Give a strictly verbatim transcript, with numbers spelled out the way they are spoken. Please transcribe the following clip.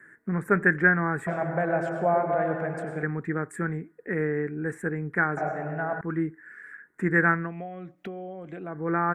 Nonostante il Genoa sia una bella squadra, io penso che le motivazioni e l'essere in casa del Napoli tireranno molto della volata